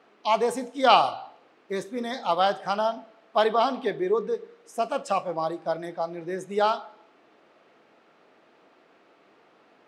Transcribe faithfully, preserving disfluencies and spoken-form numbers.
आदेशित किया। एसपी ने अवैध खनन परिवहन के विरुद्ध सतत छापेमारी करने का निर्देश दिया।